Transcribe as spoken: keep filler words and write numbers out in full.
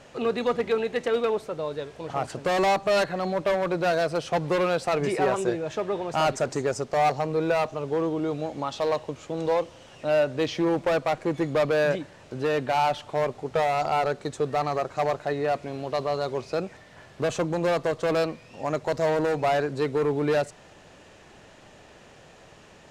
নদীপথে কেউ নিতে চাইবে ব্যবস্থা দেওয়া যাবে কোনো সমস্যা। আচ্ছা তাহলে আপনার এখানে মোটামুটি দেখা আছে সব ধরনের সার্ভিসই আছে। জি আলহামদুলিল্লাহ সব রকমের সার্ভিস। আচ্ছা ঠিক আছে। তো আলহামদুলিল্লাহ আপনার গরুগুলো মাশাআল্লাহ খুব সুন্দর, দেশীয় উপায়ে প্রাকৃতিক ভাবে যে ঘাস খড় কুটা আর কিছু দানাদার খাবার খাইয়ে আপনি মোটা তাজা করছেন। দর্শক বন্ধুরা তো চলেন অনেক কথা হলো বাইরে যে গরুগুলি আছে